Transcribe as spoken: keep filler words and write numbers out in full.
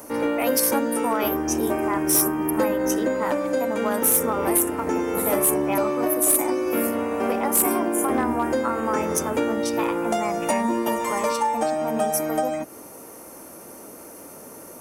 Range from toy teacups, tiny teacup, and the world's smallest coffee holders available for sale. We also have one-on-one online telephone chat in Mandarin, English, and Japanese for your